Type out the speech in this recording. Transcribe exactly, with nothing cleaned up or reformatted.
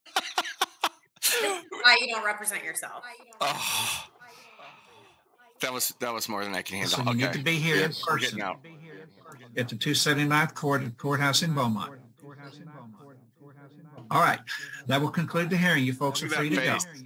Why you don't represent yourself. Oh, that was that was more than I can handle. So you okay. get to be here yes, in person. Out. At the two seventy-ninth Court Courthouse in Beaumont. All right. That will conclude the hearing. You folks are free to go.